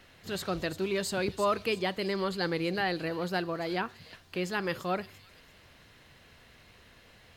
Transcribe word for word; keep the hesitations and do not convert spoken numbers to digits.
Nuestros contertulios hoy porque ya tenemos la merienda del Rebós de Alboraya, que es la mejor